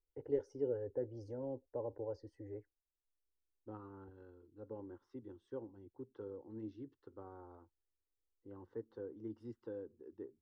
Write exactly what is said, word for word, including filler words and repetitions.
éclaircir euh, ta vision par rapport à ce sujet? Ben, euh, d'abord, merci, bien sûr. Ben, écoute, euh, en Égypte, bah, et en fait, euh, il existe euh, d- d-